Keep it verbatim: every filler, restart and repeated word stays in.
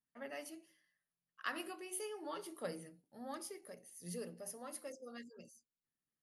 Na verdade, amiga, eu pensei em um monte de coisa, um monte de coisa, juro, passou um monte de coisa pela minha cabeça.